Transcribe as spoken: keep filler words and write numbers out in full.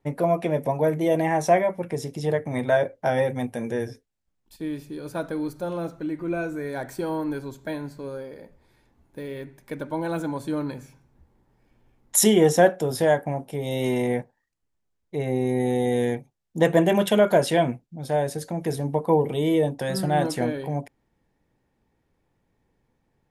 Es como que me pongo al día en esa saga porque sí quisiera como irla a ver, ¿me entendés? Sí, sí, o sea, ¿te gustan las películas de acción, de suspenso, de, de que te pongan las emociones? Sí, exacto, o sea, como que eh, depende mucho de la ocasión, o sea, a veces como que soy un poco aburrido, entonces una Mm, ok. acción como que